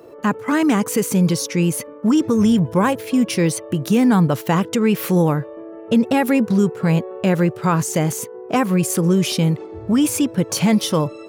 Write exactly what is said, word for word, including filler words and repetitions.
At Prime Access Industries, we believe bright futures begin on the factory floor. In every blueprint, every process, every solution, we see potential